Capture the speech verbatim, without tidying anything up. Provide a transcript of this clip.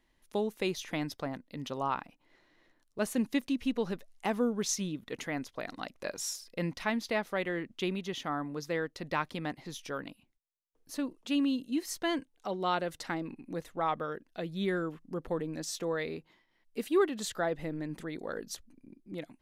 full face transplant in July. Less than fifty people have ever received a transplant like this, and Time staff writer Jamie Ducharme was there to document his journey. So, Jamie, you've spent a lot of time with Robert, a year reporting this story. If you were to describe him in three words, you know,